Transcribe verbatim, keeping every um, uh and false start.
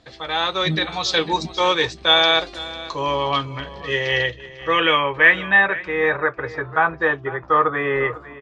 Preparado. Hoy tenemos el gusto de estar con eh, Rollo Weiner, que es representante del director de